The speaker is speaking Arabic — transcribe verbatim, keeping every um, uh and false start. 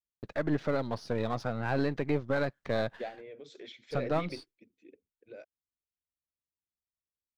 بتقابل الفرق المصريه مثلا، هل انت جه في بالك يعني بص الفرقه دي بت... بت... لا